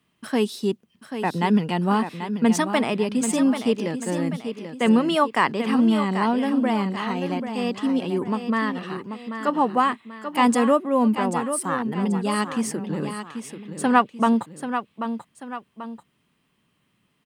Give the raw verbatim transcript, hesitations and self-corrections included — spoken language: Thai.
เคยคิดแบบนั้นเหมือนกันว่ามันช่างเป็นไอเดียที่สิ้นคิดเหลือเกินแต่เมื่อมีโอกาสได้ทำงานเล่าเรื่องแบรนด์ไทยและเท่ที่มีอายุมากๆอะค่ะก็พบว่าการจะรวบรวมประวัติศาสตร์นั้นมันยากที่สุดเลยสำหรับบางสำหรับบางสำหรับบาง